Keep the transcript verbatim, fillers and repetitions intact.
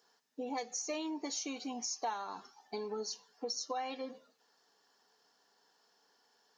He had seen "The Shooting Star" and was persuaded.